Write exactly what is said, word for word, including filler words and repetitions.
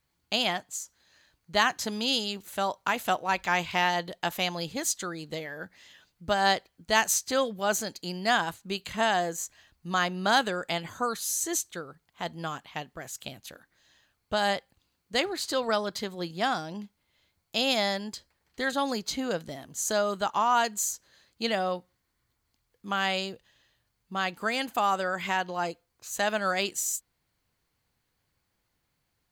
aunts, that to me felt, I felt like I had a family history there, but that still wasn't enough because my mother and her sister had not had breast cancer, but they were still relatively young, and there's only two of them. So the odds, you know, my, my grandfather had like seven or eight